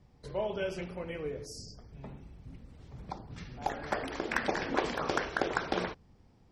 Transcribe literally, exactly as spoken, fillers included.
Valdez and Cornelius.